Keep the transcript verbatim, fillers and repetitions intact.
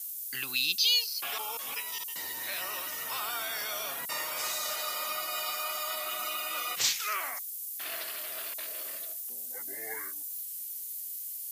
Luigi's?